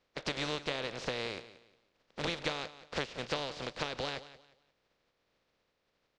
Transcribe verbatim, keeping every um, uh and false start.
But if you look at it and say, we've got Christian Gonzalez and Mekhi Black